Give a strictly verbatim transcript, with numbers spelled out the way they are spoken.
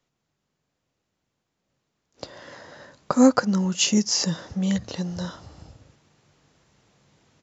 как научиться медленно